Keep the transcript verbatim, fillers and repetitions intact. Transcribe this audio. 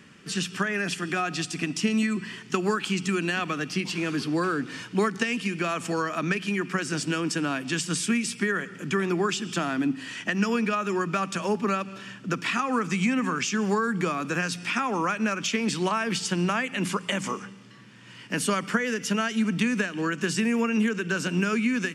Let's just pray and ask for God just to continue the work he's doing now by the teaching of his word. Lord, thank you, God, for uh, making your presence known tonight. Just the sweet spirit during the worship time. And, and knowing, God, that we're about to open up the power of the universe, your word, God, that has power right now to change lives tonight and forever. And so I pray that tonight you would do that, Lord. If there's anyone in here that doesn't know you, that